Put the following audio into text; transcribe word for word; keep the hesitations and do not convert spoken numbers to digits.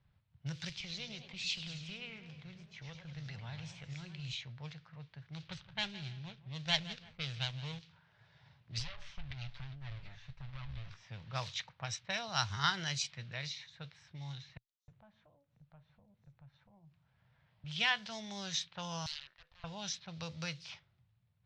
На протяжении тысячи людей люди чего-то добивались, и многие еще более крутых. Ну, по сравнению, ну, ну добился и забыл. Взял себе эту энергию, что-то добился, галочку поставил, ага, значит, и дальше что-то сможешь. И пошел, и пошел, и пошел. Я думаю, что для того, чтобы быть